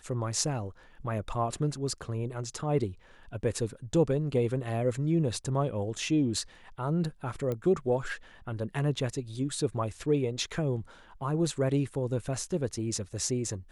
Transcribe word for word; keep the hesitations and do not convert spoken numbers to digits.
from my cell. My apartment was clean and tidy. A bit of dubbin gave an air of newness to my old shoes, and after a good wash and an energetic use of my three-inch comb, I was ready for the festivities of the season.